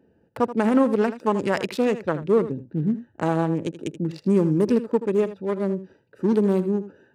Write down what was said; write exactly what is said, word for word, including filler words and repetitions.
Ik had met hen overlegd van, ja, ik zou het graag doordoen. Mm-hmm. Um, ik, ik moest niet onmiddellijk geopereerd worden, ik voelde mij goed.